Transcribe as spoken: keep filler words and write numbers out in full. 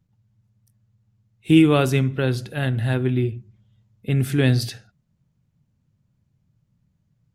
He was impressed and heavily influenced.